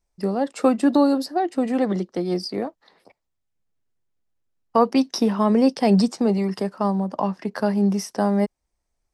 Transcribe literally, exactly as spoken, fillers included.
Diyorlar. Çocuğu doğuyor bu sefer çocuğuyla birlikte geziyor. Tabii ki hamileyken gitmediği ülke kalmadı. Afrika, Hindistan ve